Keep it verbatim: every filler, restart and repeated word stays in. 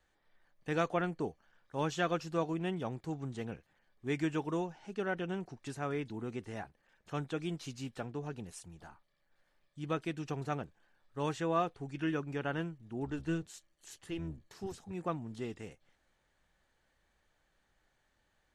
백악관은 또 러시아가 주도하고 있는 영토 분쟁을 외교적으로 해결하려는 국제사회의 노력에 대한 전적인 지지 입장도 확인했습니다. 이 밖에 두 정상은 러시아와 독일을 연결하는 노르드 스트림 투 송유관 문제에 대해